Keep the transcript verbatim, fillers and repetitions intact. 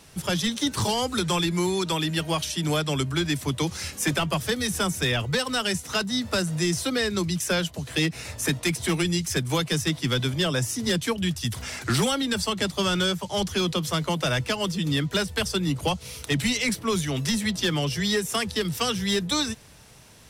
Fragile qui tremble dans les mots, dans les miroirs chinois, dans le bleu des photos. C'est imparfait mais sincère. Bernard Estradi passe des semaines au mixage pour créer cette texture unique, cette voix cassée qui va devenir la signature du titre. Juin dix-neuf cent quatre-vingt-neuf, entrée au top cinquante à la quarante et unième place, personne n'y croit. Et puis explosion, dix-huitième en juillet, cinquième fin juillet, deuxième.